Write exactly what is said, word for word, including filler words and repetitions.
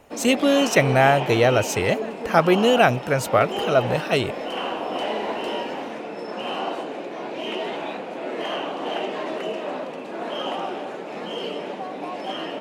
जेबो जेंना गैयालासे थाबैनो रां ट्रेन्सफार खालामनो हायो।